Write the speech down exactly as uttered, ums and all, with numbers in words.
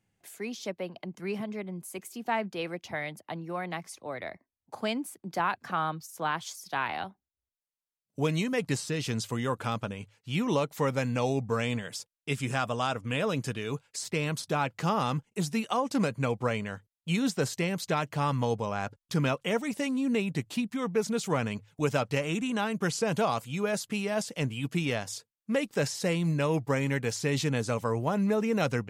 free shipping, and three sixty-five day returns on your next order. Quince.com slash style. When you make decisions for your company, you look for the no-brainers. If you have a lot of mailing to do, Stamps dot com is the ultimate no-brainer. Use the Stamps dot com mobile app to mail everything you need to keep your business running with up to eighty-nine percent off U S P S and U P S. Make the same no-brainer decision as over one million other businesses.